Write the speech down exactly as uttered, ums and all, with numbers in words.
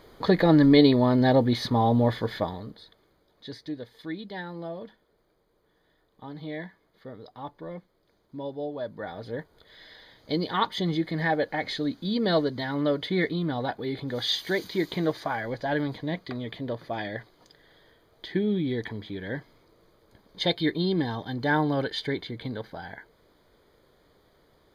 click on the mini one. That'll be small, more for phones. Just do the free download on here for the Opera mobile web browser. In the options, you can have it actually email the download to your email. That way you can go straight to your Kindle Fire without even connecting your Kindle Fire to your computer. Check your email and download it straight to your Kindle Fire.